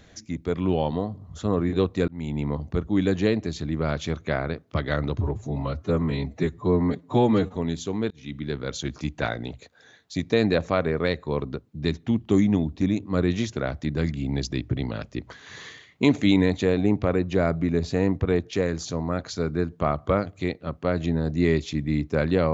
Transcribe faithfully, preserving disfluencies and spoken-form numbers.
rischi per l'uomo sono ridotti al minimo, per cui la gente se li va a cercare, pagando profumatamente, come, come con il sommergibile verso il Titanic. Si tende a fare record del tutto inutili, ma registrati dal Guinness dei primati. Infine c'è l'impareggiabile, sempre eccelso Max Del Papa, che a pagina dieci di Italia